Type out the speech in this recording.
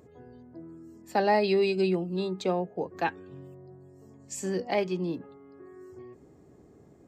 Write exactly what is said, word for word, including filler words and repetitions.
撒拉有一个佣人叫火嘎，是埃及人。